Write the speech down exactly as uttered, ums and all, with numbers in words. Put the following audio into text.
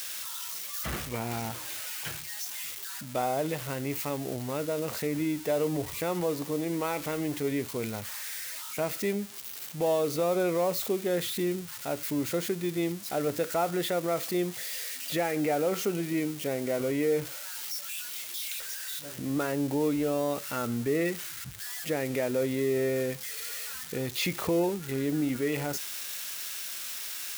و بله حنیف هم اومد. الان خیلی در رو محکم باز کنیم. مرد هم اینطوریه کلا. رفتیم بازار راسکو گشتیم، خط فروشاشو دیدیم. البته قبلش هم رفتیم جنگلاشو دیدیم، جنگلای منگو یا انبه، جنگلای چیکو، یه میوه‌ای هست